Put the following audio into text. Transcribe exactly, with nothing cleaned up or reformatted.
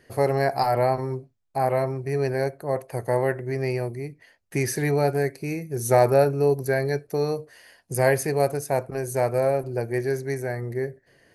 सफर में आराम आराम भी मिलेगा और थकावट भी नहीं होगी। तीसरी बात है कि ज़्यादा लोग जाएंगे तो जाहिर सी बात है साथ में ज़्यादा लगेजेस भी जाएंगे।